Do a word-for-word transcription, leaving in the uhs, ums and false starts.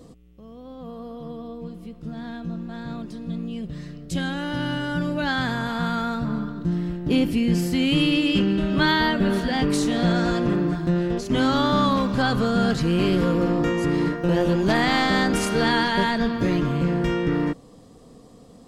Oh, if you climb a mountain and you turn around, if you see my reflection in the snow-covered hills where the landslide will bring you